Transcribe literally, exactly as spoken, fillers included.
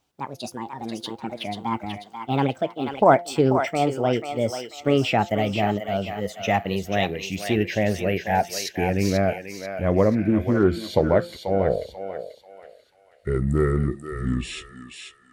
That was just my oven reaching temperature in the background. And I'm going to click import to translate this screenshot that I've done of this Japanese language. You see the translate app scanning that? Now what I'm going to do here is select all. And then use